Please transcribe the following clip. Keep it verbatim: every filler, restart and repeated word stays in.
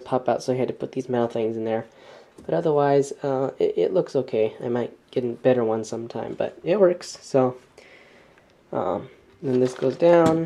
pop out, so I had to put these metal things in there. But otherwise, uh, it, it looks okay. I might get a better one sometime, but it works. So, um, then this goes down.